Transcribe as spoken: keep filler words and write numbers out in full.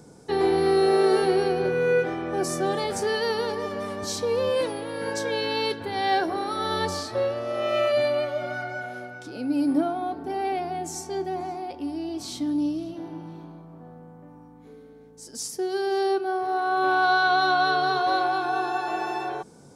恐れず信じてほしい。君のペースで一緒に進む